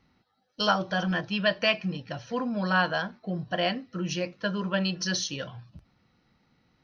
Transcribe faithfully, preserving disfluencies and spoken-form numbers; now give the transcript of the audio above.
L'alternativa tècnica formulada comprèn projecte d'urbanització.